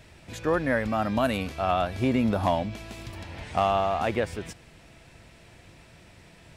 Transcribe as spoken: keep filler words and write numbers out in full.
Extraordinary amount of money uh, heating the home. Uh, I guess it's